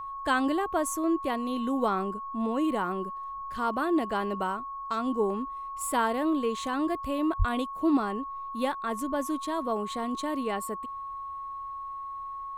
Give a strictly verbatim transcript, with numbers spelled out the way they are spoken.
कांगलापासून त्यांनी लुवांग, मोईरांग, खाबा नगानबा, आंगोम, सारंग लेशांगथेम आणि खुमान या आजूबाजूच्या वंशांच्या रियासती